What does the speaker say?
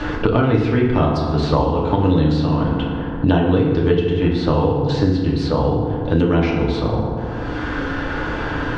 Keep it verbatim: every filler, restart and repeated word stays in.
But only three parts of the soul are commonly assigned, namely the vegetative soul, the sensitive soul, and the rational soul.